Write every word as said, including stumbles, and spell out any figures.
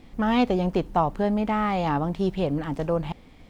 ไม่แต่ยังติดต่อเพื่อนไม่ได้อ่ะบางทีเพจมันอาจจะโดนแฮก